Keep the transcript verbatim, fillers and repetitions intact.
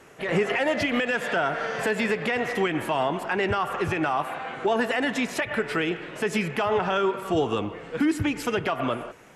His energy minister says he's against wind farms and enough is enough, while his energy secretary says he's gung-ho for them. Who speaks for the government?